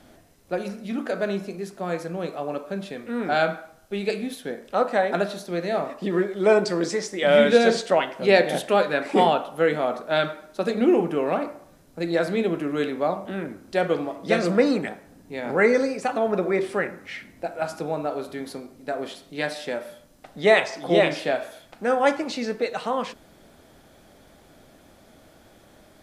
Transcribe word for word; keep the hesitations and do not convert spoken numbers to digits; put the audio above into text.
Like you, you look at Ben and you think this guy is annoying. I want to punch him. Mm. Um, but you get used to it. Okay. And that's just the way they are. You re learn to resist the urge learn, to strike them. Yeah, yeah, to strike them hard, very hard. Um, so I think Noura will do all right. I think Yasmina will do really well. Mm. Deborah. Yasmina. Yeah. Really? Is that the one with the weird fringe? That, that's the one that was doing some. That was yes, chef. Yes. Call yes. me chef. No, I think she's a bit harsh.